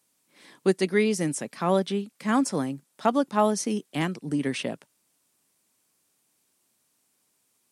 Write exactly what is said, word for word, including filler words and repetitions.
with degrees in psychology, counseling, public policy, and leadership.